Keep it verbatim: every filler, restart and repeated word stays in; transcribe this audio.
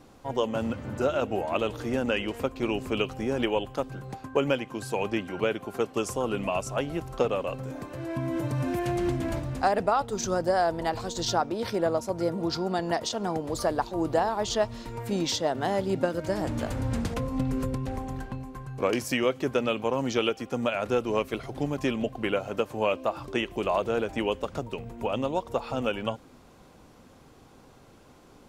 بعض من دأبوا على الخيانة يفكر في الاغتيال والقتل، والملك السعودي يبارك في اتصال مع سعيد قراراته. أربعة شهداء من الحشد الشعبي خلال صدهم هجوما شنه مسلحو داعش في شمال بغداد. رئيس يؤكد أن البرامج التي تم إعدادها في الحكومة المقبلة هدفها تحقيق العدالة والتقدم، وأن الوقت حان لنهضة